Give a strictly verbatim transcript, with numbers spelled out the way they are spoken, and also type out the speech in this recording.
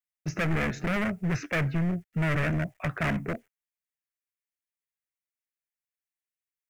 Предоставляю слово господину Морено Окампо.